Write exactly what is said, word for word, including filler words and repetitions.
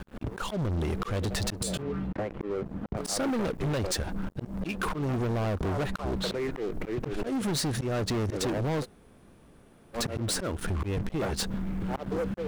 commonly accredited story. Summing up later and equally reliable records favours of the idea that it was himself who reappeared.